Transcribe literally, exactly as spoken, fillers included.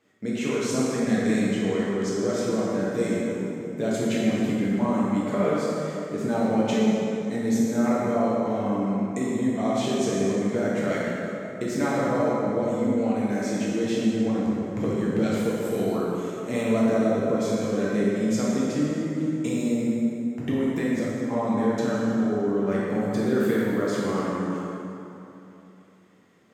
Make sure it's something that they enjoy, or it's a restaurant that they enjoy. That's what you want to keep in mind, because it's not about you, and it's not about, um, it, I should say, let me backtrack. It's not about what you want in that situation. You want to put your best foot forward and let that other person know that they mean something to you, and doing things on their terms, or like going to their favorite restaurant,